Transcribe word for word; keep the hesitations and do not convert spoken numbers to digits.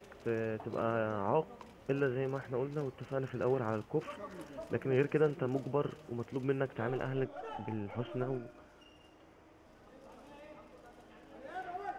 تبقى عاق الا زي ما احنا قلنا واتفقنا في الاول على الكفر، لكن غير كده انت مجبر ومطلوب منك تعامل اهلك بالحسنى و...